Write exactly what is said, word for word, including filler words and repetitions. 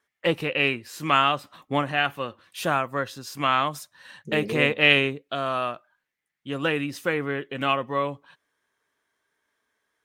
A K A Smiles, one half of Shy versus Smiles, yeah. A K A uh, your lady's favorite in Auto Bro,